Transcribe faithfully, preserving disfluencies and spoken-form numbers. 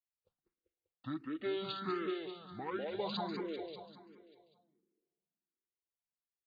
徹底して参りましょう。